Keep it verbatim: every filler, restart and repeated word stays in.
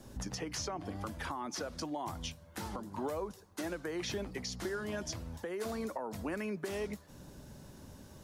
to take something from concept to launch. From growth, innovation, experience, failing, or winning big,